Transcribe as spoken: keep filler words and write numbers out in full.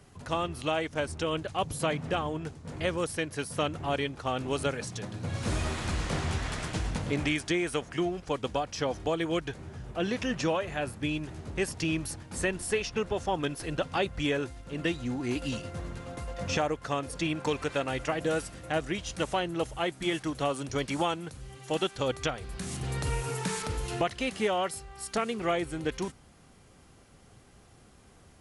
Khan's life has turned upside down ever since his son Aryan Khan was arrested. In these days of gloom for the Badshah of Bollywood, a little joy has been his team's sensational performance in the I P L in the U A E. Shah Rukh Khan's team, Kolkata Knight Riders, have reached the final of I P L two thousand twenty-one for the third time. But K K R's stunning rise in the two